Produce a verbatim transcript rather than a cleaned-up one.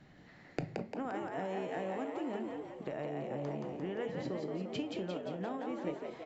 No, I, I, I one thing uh, that I, I realized also we change a lot. Nowadays like